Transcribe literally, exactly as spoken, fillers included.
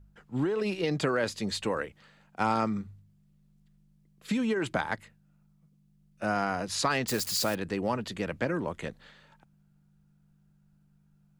Really interesting story. Um, a few years back, uh, scientists decided they wanted to get a better look at